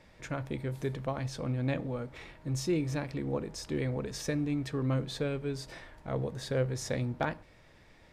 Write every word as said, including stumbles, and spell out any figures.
traffic of the device on your network and see exactly what it's doing, what it's sending to remote servers, uh, what the server is saying back.